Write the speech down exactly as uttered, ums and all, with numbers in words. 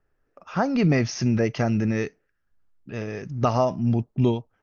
Hangi mevsimde kendini e, daha mutlu